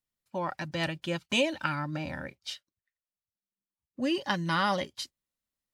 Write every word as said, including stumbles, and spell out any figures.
for a better gift than our marriage. We acknowledge